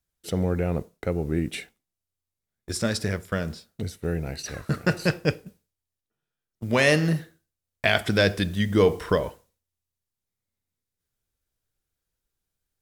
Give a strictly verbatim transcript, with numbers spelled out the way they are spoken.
somewhere down at Pebble Beach. It's nice to have friends. It's very nice to have friends. When, after that, did you go pro?